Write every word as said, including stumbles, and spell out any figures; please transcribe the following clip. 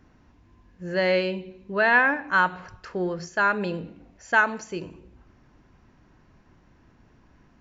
They were up to something.